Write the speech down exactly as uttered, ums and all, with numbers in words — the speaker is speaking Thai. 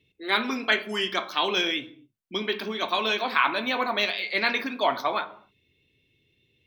งั้นมึงไปคุยกับเขาเลยมึงไปคุยกับเขาเลยเขาถามแล้วเนี่ยว่าทำไมไอ้นั่นได้ขึ้นก่อนเขาอ่ะ